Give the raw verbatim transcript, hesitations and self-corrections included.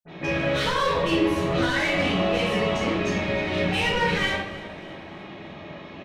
How inspiring, isn't it? Ever have